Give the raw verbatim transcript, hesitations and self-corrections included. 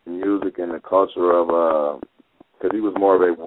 music and the culture of, because uh, he was more of a